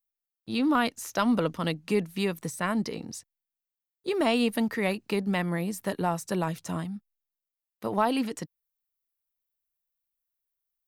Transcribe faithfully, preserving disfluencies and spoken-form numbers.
You might stumble upon a good view of the sand dunes. You may even create good memories that last a lifetime. But why leave it to